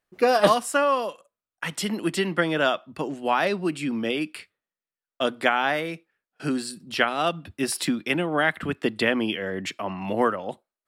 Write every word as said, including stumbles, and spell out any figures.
Good. Also, I didn't. We didn't bring it up, but why would you make a guy whose job is to interact with the demiurge a mortal?